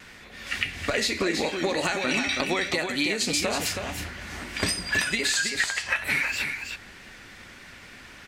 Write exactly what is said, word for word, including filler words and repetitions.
Basically, what what'll happen, I've worked out the years and stuff. This, this